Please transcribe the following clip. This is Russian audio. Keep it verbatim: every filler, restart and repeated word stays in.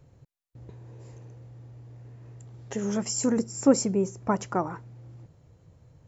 ты уже все лицо себе испачкала